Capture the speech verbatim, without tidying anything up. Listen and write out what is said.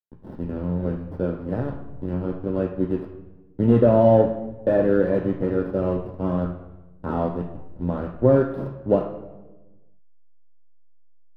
you know, and so, yeah, you know, I feel like we just, we need to all better educate ourselves on how this mind works, what